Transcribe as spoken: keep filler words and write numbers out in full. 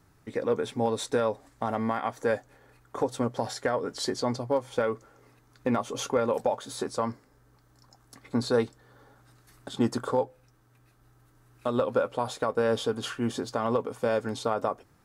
you get a little bit smaller still, and I might have to cut some of the plastic out that sits on top of. So in that sort of square little box it sits on, you can see I just need to cut a little bit of plastic out there so the screw sits down a little bit further inside that.